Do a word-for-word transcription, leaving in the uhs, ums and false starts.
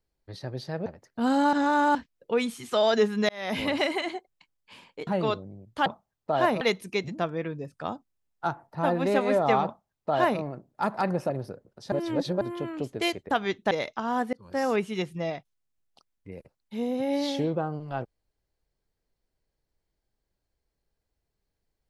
しゃぶしゃぶ食べてくる。ああ、美味しそうですね。そうです。え、最こう、後に、あた、ったはい、タレつけてん食べるんですか？あ、しゃタぶしゃぶレしても。はあった、はい。うん、あ、あります、あります。しゃぶしうん、ばしばとちょ、ちょっうんしてとつけて。食べたい。ああ、絶そうです。対美味しいですね。で、へ終え。盤が